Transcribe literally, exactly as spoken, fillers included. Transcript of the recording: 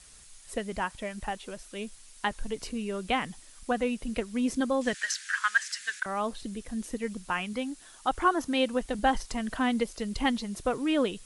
said the doctor impetuously. "I put it to you again, whether you think it reasonable that this promise to the girl should be considered binding, a promise made with the best and kindest intentions, but really,